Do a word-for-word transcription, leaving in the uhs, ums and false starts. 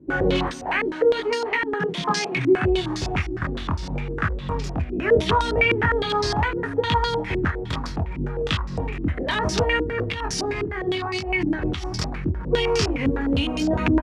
And could you ever find me? You told me that I'll never know. And I swear we've got so many reasons. We need